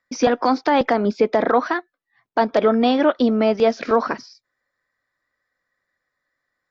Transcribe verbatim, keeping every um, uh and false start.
oficial consta de camiseta roja, pantalón negro y medias rojas.